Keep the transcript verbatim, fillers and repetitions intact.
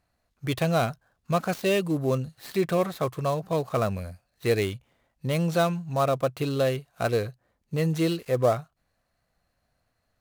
बिथाङा माखासे गुबुन श्रीधर सावथुनआव फाव खालामो जेरै नेंजाम मरप्पाथिल्लई आरो नेन्जिल एबा